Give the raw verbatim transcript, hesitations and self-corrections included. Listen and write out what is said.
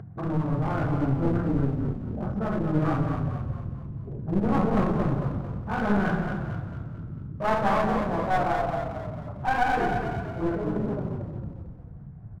أمر الله من فوق وأسباب الله الله أكبر هذا ما قال الله وقال أنا أعرف